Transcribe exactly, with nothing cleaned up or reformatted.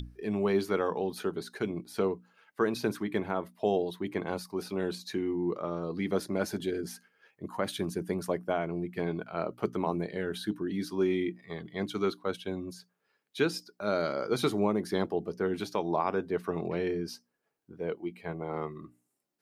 in ways that our old service couldn't. So, for instance, we can have polls. We can ask listeners to uh, leave us messages and questions and things like that, and we can uh, put them on the air super easily and answer those questions. Just uh, that's just one example, but there are just a lot of different ways that we can um,